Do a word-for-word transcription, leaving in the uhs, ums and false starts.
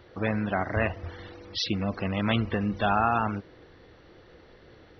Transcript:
vendre res, sinó que anem a intentar